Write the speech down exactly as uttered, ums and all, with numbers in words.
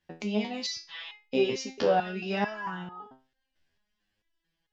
tienes, eh, si todavía